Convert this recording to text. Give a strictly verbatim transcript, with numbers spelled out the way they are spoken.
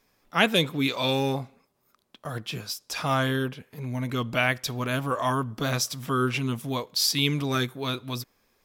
I think we all are just tired and want to go back to whatever our best version of what seemed like what was